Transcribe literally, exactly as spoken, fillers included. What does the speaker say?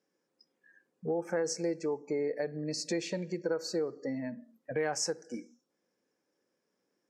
वो फैसले जो कि एडमिनिस्ट्रेशन की तरफ से होते हैं, रियासत की,